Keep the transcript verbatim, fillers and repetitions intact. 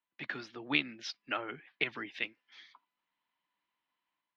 Because the winds know everything.